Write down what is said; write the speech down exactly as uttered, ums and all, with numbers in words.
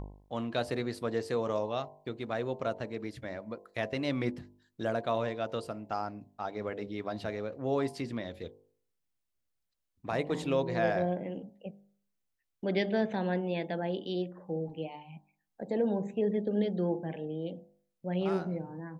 उनका सिर्फ इस वजह से हो रहा होगा क्योंकि भाई वो प्रथा के बीच में है। कहते नहीं मिथ, लड़का होएगा तो संतान आगे बढ़ेगी, वंश आगे बढ़े, वो इस चीज में है फिर भाई। कुछ लोग हैं, मुझे तो समझ नहीं आता भाई, एक हो गया है और चलो मुश्किल से तुमने दो कर लिए, वहीं रुक हाँ जाओ ना।